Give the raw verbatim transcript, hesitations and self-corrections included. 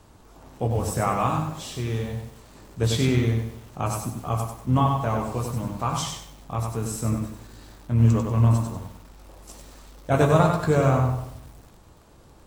oboseala și, deși ast, ast, noaptea au fost nuntași, astăzi sunt în mijlocul nostru. E adevărat că